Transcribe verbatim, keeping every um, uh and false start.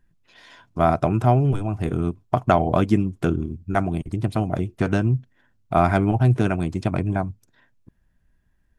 Và Tổng thống Nguyễn Văn Thiệu bắt đầu ở dinh từ năm một nghìn chín trăm sáu mươi bảy cho đến uh, hai mươi mốt tháng tư năm một nghìn chín trăm bảy mươi lăm.